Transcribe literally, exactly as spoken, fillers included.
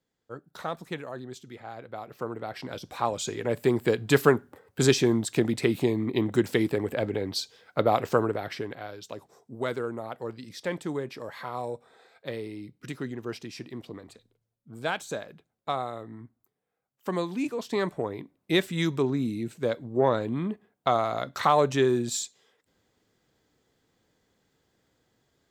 complicated arguments to be had about affirmative action as a policy. And I think that different positions can be taken in good faith and with evidence about affirmative action as like whether or not, or the extent to which, or how a particular university should implement it. That said, um, from a legal standpoint, if you believe that one, uh, colleges